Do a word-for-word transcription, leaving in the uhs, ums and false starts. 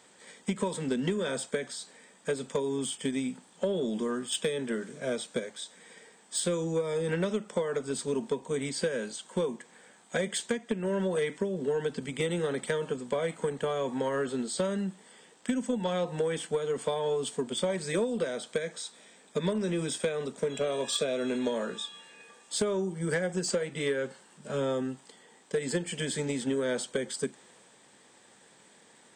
He calls them the new aspects as opposed to the old or standard aspects. So uh, in another part of this little booklet he says, quote, I expect a normal April, warm at the beginning on account of the biquintile of Mars and the Sun. Beautiful, mild, moist weather follows, for besides the old aspects, among the new is found the quintile of Saturn and Mars. So you have this idea um, that he's introducing these new aspects. That